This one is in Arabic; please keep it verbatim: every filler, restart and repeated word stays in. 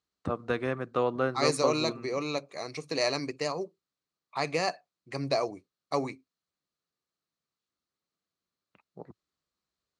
طب ده جامد ده والله نظام عايز اقول برضه لك ن بيقول لك أنا شُفت الإعلان بتاعه، حاجة جامدة أوي، أوي.